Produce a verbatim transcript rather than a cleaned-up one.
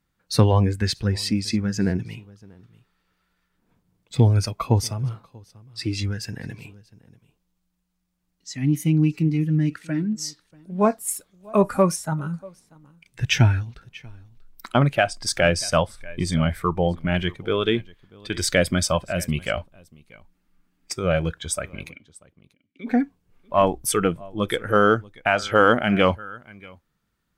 so long as this place sees you as an enemy. So long as Oko-sama sees you as an enemy. Is there anything we can do to make friends? What's Oko-sama? The child. I'm going to cast Disguise Self using my Furbolg magic ability to disguise myself as Miko. So that I look just like Miko. Okay. I'll sort of look at her as her and go,